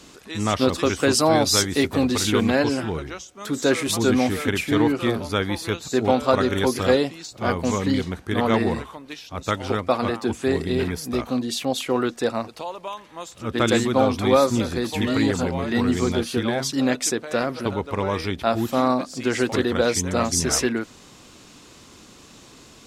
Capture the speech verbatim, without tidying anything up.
Notre présence est conditionnelle. Tout ajustement futur dépendra des progrès accomplis dans les pour parler de paix et des conditions sur le terrain. Les talibans doivent réduire les niveaux de violence inacceptables afin de jeter les bases d'un cessez-le-feu.